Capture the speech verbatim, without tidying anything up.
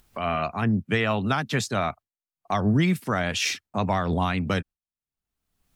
uh, unveiled not just a, a refresh of our line, but